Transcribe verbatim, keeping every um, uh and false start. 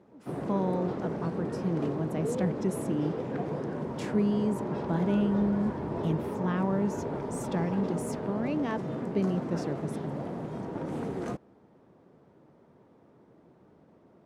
Full of opportunity once I start to see trees budding and flowers starting to spring up beneath the surface of the